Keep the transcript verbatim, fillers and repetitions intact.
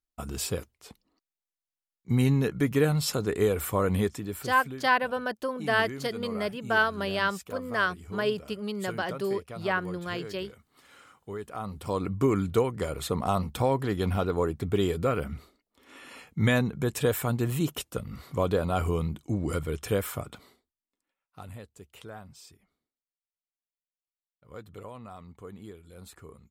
hade sett. Min begränsade erfarenhet i det förflutna. Chak charaba matungda chatminnariba mayam punna may tigminnaba adu yam nungaijay. Och ett antal bulldoggar som antagligen hade varit bredare. Men beträffande vikten var denna hund oöverträffad. Han hette Clancy. Det var ett bra namn på en irländsk hund.